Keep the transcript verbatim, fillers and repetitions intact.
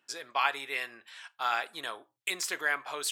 embodied in, uh, you know, Instagram posts